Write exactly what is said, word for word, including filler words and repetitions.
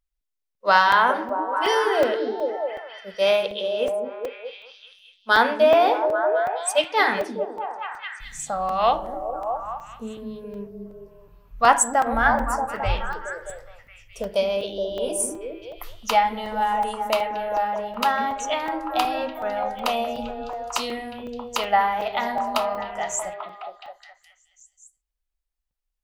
One, two. Today is Monday, second. So, mm, what's the month today? Today is January, February, March, and April, May, June, July, and August.